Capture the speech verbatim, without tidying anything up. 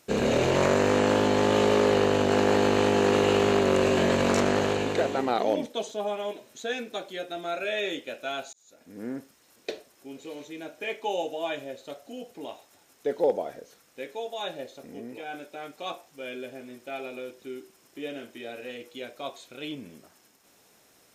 Mikä tämä on? Ruustossahan on sen takia tämä reikä tässä. Mm. Kun se on siinä tekovaiheessa kuplahta. Tekovaiheessa? Tekovaiheessa, kun mm. käännetään katveelle, niin täällä löytyy pienempiä reikiä kaksi rinnaa.